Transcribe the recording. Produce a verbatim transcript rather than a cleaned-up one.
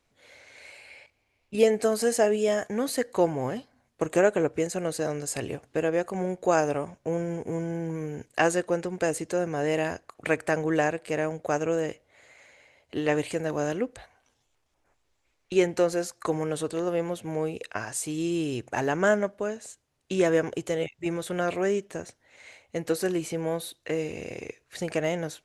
Y entonces había, no sé cómo, ¿eh? Porque ahora que lo pienso no sé dónde salió, pero había como un cuadro, un, un, haz de cuenta un pedacito de madera rectangular que era un cuadro de la Virgen de Guadalupe. Y entonces, como nosotros lo vimos muy así a la mano, pues, y habíamos, y teni- vimos unas rueditas, entonces le hicimos, eh, sin que nadie nos